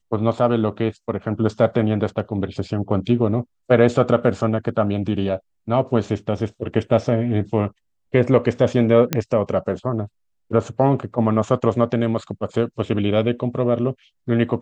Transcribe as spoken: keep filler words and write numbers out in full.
pues no sabe lo que es, por ejemplo, estar teniendo esta conversación contigo, ¿no? Pero es otra persona que también diría, no, pues estás, es porque estás, eh, por- ¿qué es lo que está haciendo esta otra persona? Pero supongo que como nosotros no tenemos capaci- posibilidad de comprobarlo, lo único